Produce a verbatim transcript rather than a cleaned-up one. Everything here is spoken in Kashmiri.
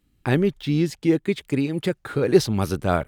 امہ چیز کیکٕچ کریم چھےٚ خٲلص مزٕدار۔